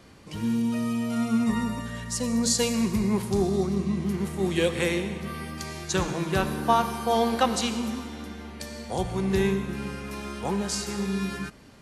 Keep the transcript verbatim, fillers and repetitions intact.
星星歡呼躍起，像紅日發放金箭，我伴你往日少年。